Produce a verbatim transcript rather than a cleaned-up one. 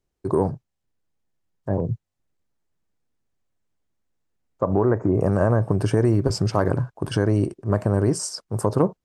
جروم. ايوه. طب بقول لك ايه، انا انا كنت شاري بس مش عجله، كنت شاري مكنه ريس من فتره.